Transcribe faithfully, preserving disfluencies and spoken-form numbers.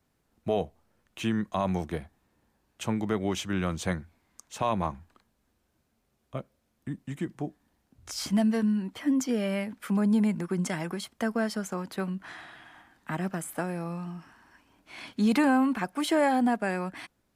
모 김아무개 천구백오십일 년생 사망. 아, 이, 이게 뭐? 지난번 편지에 부모님이 누군지 알고 싶다고 하셔서 좀 알아봤어요. 이름 바꾸셔야 하나 봐요.